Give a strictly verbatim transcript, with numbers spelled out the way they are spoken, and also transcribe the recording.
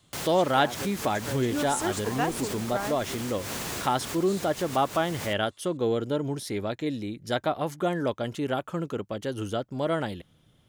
तो राजकी फाटभुंयेच्या आदरणीय कुटुंबांतलो आशिल्लो, खास करून ताच्या बापायन हेरातचो गव्हर्नर म्हूण सेवा केल्ली जाका अफगाण लोकांची राखण करपाच्या झुजांत मरण आयलें.